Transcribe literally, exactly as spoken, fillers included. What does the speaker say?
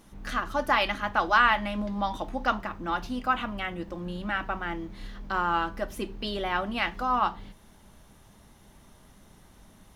ค่ะเข้าใจนะคะแต่ว่าในมุมมองของผู้กำกับเนาะที่ก็ทำงานอยู่ตรงนี้มาประมาณ เอ่อ เกือบสิบปีแล้วเนี่ยก็